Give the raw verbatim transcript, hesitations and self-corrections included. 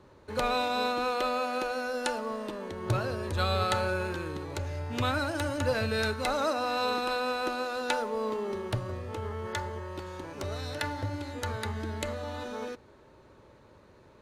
मंगल गावो